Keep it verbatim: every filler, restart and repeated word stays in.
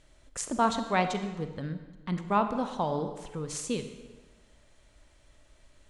Mix the butter gradually with them and rub the whole through a sieve.